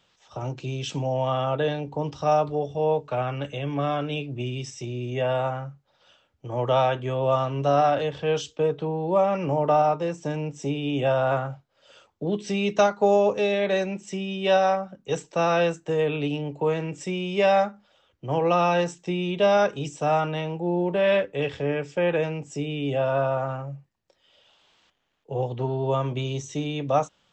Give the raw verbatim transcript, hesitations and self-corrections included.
Frankismoaren kontra borrokan emanik bizia. Nora joan da errespetua, nora dezentzia. Utzitako erentzia, ez da ez delinkuentzia, nola ez dira izanen gure erreferentzia. Orduan bizi baz